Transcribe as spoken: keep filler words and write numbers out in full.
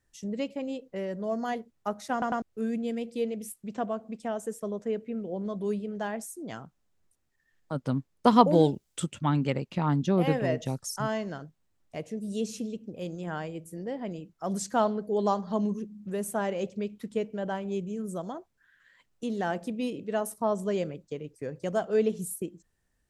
Şimdi direkt hani e, normal akşam öğün yemek yerine bir, bir tabak bir kase salata yapayım da onunla doyayım dersin ya. Adım. Daha O bol tutman gerekiyor, anca öyle evet, doyacaksın. aynen. Ya çünkü yeşillik en nihayetinde hani alışkanlık olan hamur vesaire ekmek tüketmeden yediğin zaman illaki bir biraz fazla yemek gerekiyor ya da öyle hissi